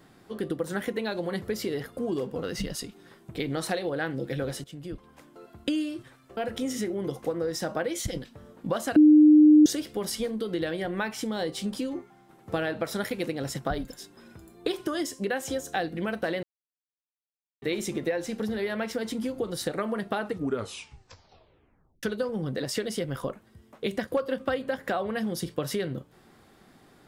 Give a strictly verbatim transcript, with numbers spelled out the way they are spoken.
que tu personaje tenga como una especie de escudo, por decir así, que no sale volando, que es lo que hace Chinkyu. Y para quince segundos, cuando desaparecen, vas a seis por ciento de la vida máxima de Chinkyu para el personaje que tenga las espaditas. Esto es gracias al primer talento. Te dice que te da el seis por ciento de la vida máxima de Chinkyu. Cuando se rompe una espada te curas. Yo lo tengo con constelaciones y es mejor. Estas cuatro espaditas, cada una es un seis por ciento.